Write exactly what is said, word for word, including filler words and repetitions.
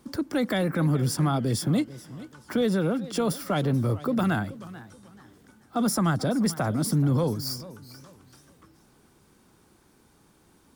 थुप्रै कार्यक्रमहरू समावेश हुने ट्रेजरर जोस फ्राइडेनबर्गको भनाइ। अब समाचार विस्तारमा सुन्नुहोस्।